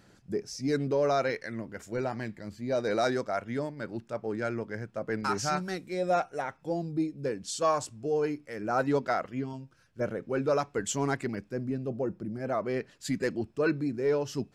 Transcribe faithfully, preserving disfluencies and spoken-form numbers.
de cien dólares en lo que fue la mercancía de Eladio Carrión. Me gusta apoyar lo que es esta pendeja. Así me queda la combi del Sauce Boy Eladio Carrión. Les recuerdo a las personas que me estén viendo por primera vez, si te gustó el video, suscríbete.